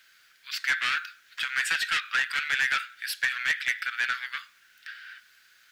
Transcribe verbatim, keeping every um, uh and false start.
उसके बाद जो मैसेज का आइकॉन मिलेगा इस पे हमें क्लिक कर देना होगा।